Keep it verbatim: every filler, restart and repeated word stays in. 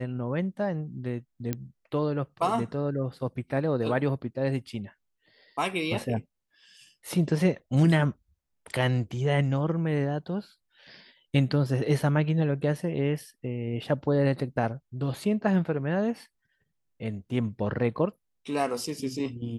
del noventa en- de, de todos los, de Pa, todos los hospitales o de pa, varios hospitales de China. pa, qué O sea, viaje. sí, entonces una cantidad enorme de datos. Entonces, esa máquina lo que hace es, eh, ya puede detectar doscientas enfermedades en tiempo récord Claro, sí, sí, sí.